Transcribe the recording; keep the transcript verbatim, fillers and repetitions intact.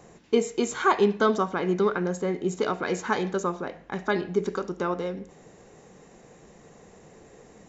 it's it's hard in terms of like they don't understand instead of like it's hard in terms of like I find it difficult to tell them